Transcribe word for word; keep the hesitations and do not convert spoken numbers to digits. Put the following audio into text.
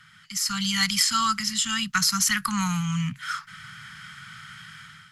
solidarizó, qué sé yo, y pasó a ser como un,